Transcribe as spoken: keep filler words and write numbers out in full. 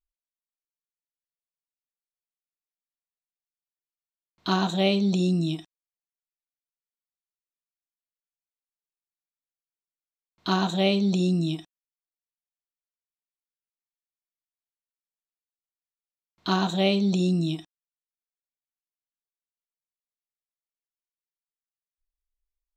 Arelinha, Arelinha, Arelinha,